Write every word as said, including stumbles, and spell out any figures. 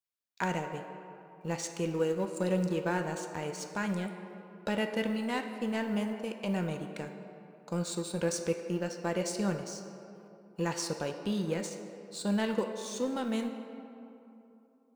árabe, las que luego fueron llevadas a España para terminar finalmente en América, con sus respectivas variaciones. Las sopaipillas son algo sumamente